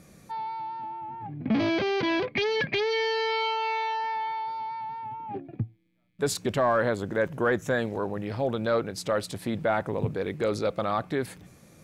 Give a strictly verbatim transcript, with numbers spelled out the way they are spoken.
This guitar has a, that great thing where when you hold a note and it starts to feed back a little bit, it goes up an octave.